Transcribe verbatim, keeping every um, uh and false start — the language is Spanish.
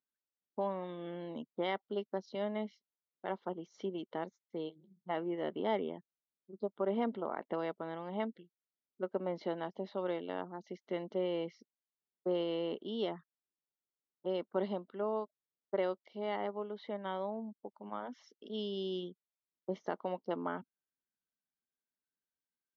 con qué aplicaciones para facilitarse la vida diaria. Porque, por ejemplo, ah, te voy a poner un ejemplo. Lo que mencionaste sobre las asistentes de I A. Eh, por ejemplo, creo que ha evolucionado un poco más y está como que más